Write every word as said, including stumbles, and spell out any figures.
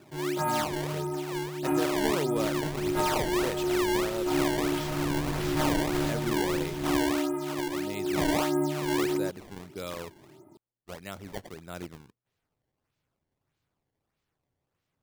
And the whole uh, fish, I love fish. Every day, amazing. First that if we go. Right now, he's actually not even